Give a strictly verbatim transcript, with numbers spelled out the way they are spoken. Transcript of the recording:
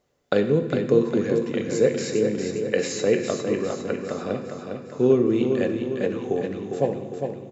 I know people who have the exact same name as Syed Abdulrahman Taha, Ho Rui An, and Ho Min Fong.